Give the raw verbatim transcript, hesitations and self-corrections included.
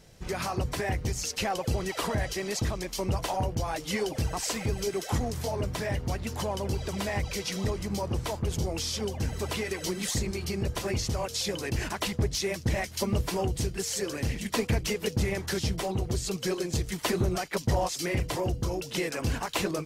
You holla back, this is California crack, and it's coming from the R Y U. I see a little crew falling back while you crawling with the Mac, cause you know you motherfuckers won't shoot. Forget it when you see me in the place, start chilling. I keep it jam-packed from the floor to the ceiling. You think I give a damn cause you rollin' with some villains? If you feeling like a boss man, bro, go get 'em. I kill 'em.